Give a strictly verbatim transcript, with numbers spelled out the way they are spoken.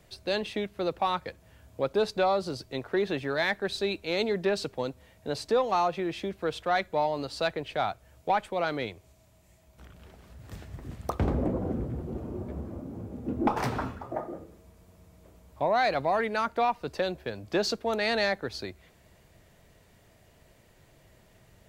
Then shoot for the pocket. What this does is increases your accuracy and your discipline, and it still allows you to shoot for a strike ball on the second shot. Watch what I mean. All right, I've already knocked off the ten pin. Discipline and accuracy.